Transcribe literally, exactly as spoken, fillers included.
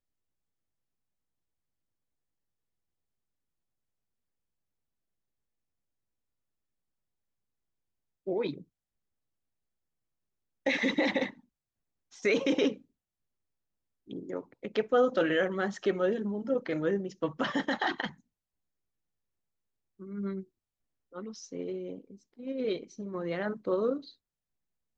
Uy. Sí. Y yo, ¿qué puedo tolerar más? ¿Que me odie el mundo o que me odien mis papás? Mm, no lo sé. Es que si me odiaran todos.